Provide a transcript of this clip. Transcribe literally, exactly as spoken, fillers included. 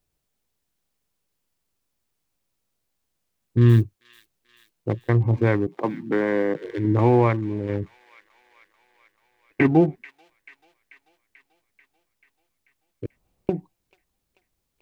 امم. مكانها ثابت. طب آه، اللي هو ال- البوب.